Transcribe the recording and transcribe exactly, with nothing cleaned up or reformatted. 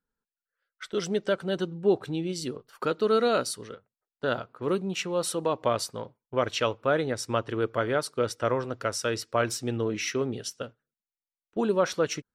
Что ж мне так на этот бок не везет? В который раз уже? Так, вроде ничего особо опасного, ворчал парень, осматривая повязку и осторожно касаясь пальцами ноющего места. Пуля вошла чуть